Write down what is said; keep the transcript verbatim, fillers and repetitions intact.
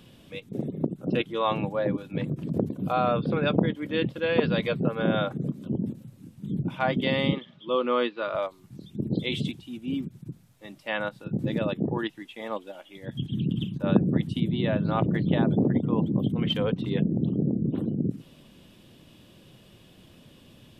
me. I'll take you along the way with me. Uh, some of the upgrades we did today is I got them a high gain, low noise um, H D T V antenna, so they got like forty-three channels out here. So free T V as an off-grid cabin, pretty cool. Let me show it to you.